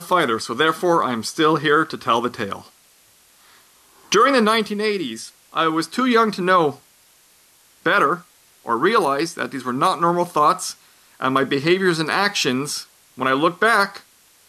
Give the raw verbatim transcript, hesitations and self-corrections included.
fighter, so therefore I am still here to tell the tale. During the nineteen eighties, I was too young to know better or realize that these were not normal thoughts, and my behaviors and actions, when I look back,